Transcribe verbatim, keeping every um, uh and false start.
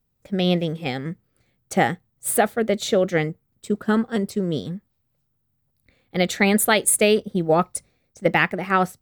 commanding him to suffer the children to come unto me. In a trance-like state, he walked to the back of the house,